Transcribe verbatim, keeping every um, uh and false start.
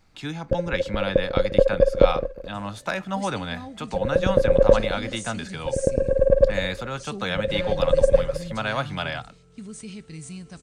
きゅうひゃっぽんぐらいヒマラヤで上げてきたんですが、あのスタイフの方でもねちょっと同じ音声もたまに上げていたんですけど、えー、それをちょっとやめていこうかなと思います。ヒマラヤはヒマラヤ。